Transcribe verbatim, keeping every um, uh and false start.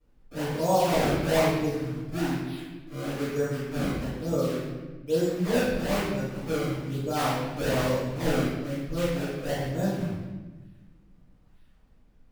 and all the body compete with everything else. There is no point without